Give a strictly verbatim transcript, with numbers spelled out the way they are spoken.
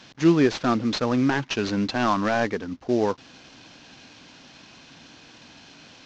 Julius found him selling matches in town, ragged and poor.